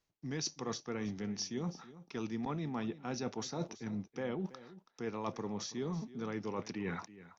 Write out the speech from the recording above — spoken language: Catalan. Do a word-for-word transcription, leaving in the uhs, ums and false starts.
Més pròspera invenció que el dimoni mai haja posat en peu per a la promoció de la idolatria.